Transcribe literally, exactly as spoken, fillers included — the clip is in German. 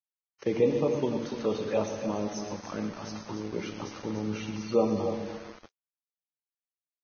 Der Genfer Fund deutet erstmals auf einen astrologisch-astronomischen Zusammenhang.